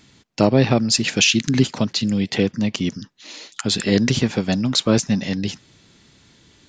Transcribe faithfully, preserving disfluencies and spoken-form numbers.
Dabei haben sich verschiedentlich Kontinuitäten ergeben, also ähnliche Verwendungsweisen in ähnlichen